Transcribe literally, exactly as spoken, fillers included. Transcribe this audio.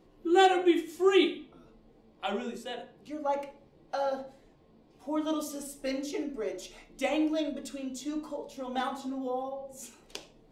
Let her be free. I really said it. You're like a poor little suspension bridge dangling between two cultural mountain walls.